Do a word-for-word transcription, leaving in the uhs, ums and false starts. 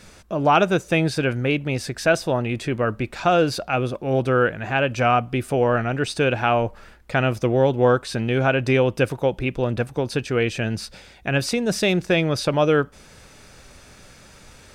a lot of the things that have made me successful on YouTube are because I was older and had a job before and understood how kind of the world works and knew how to deal with difficult people in difficult situations. And I've seen the same thing with some other